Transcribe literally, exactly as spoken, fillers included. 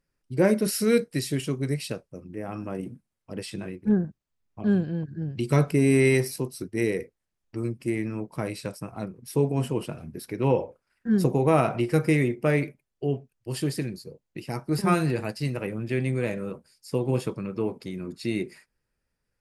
意外とスーって就職できちゃったんで、あんまりあれしないで。うん。あの、うんうんうん。理科系卒で、文系の会社さん、あの、総合商社なんですけど、うん。そこが理科系をいっぱいを募集してるんですよ。でうん。ひゃくさんじゅうはちにんだかよんじゅうにんぐらいの総合職の同期のうち、